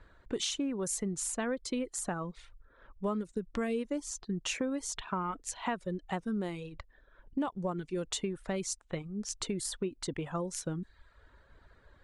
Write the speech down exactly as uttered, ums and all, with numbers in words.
but she was sincerity itself, one of the bravest and truest hearts heaven ever made, not one of your two-faced things, too sweet to be wholesome.